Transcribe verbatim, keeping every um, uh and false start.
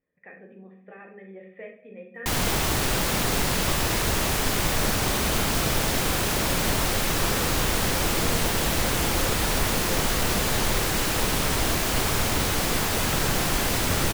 cercando di mostrarne gli effetti nei tanti